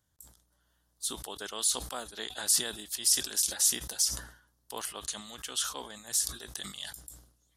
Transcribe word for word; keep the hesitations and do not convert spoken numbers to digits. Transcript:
Su poderoso padre hacía difíciles las citas, por lo que muchos jóvenes le temían.